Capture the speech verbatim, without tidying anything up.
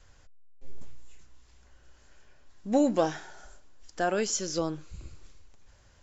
буба второй сезон